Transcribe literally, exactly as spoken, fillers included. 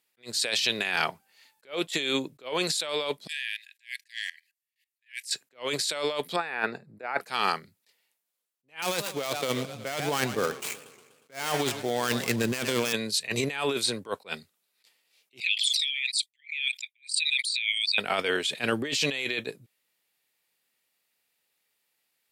session now. Go to going solo plan dot com. That's going solo plan dot com. Now let's welcome Boudewijn Birch. Bow was born in the Netherlands, and he now lives in Brooklyn. He helps clients bring out the best in themselves and others, and originated